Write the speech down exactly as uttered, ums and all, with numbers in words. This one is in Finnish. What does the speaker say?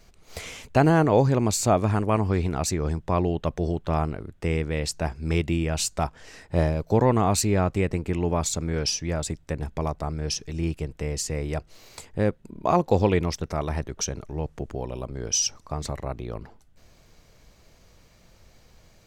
Tänään ohjelmassa vähän vanhoihin asioihin paluuta, puhutaan T V:stä, mediasta, korona-asiaa tietenkin luvassa myös ja sitten palataan myös liikenteeseen ja alkoholi nostetaan lähetyksen loppupuolella myös Kansanradion